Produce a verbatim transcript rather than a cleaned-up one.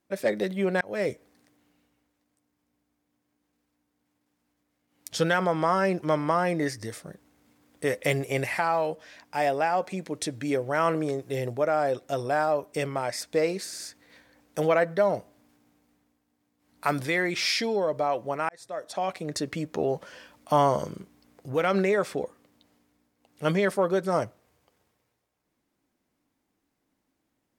affected you in that way. So now my mind, my mind is different. And, and how I allow people to be around me and, and what I allow in my space and what I don't. I'm very sure about when I start talking to people, um, what I'm there for. I'm here for a good time.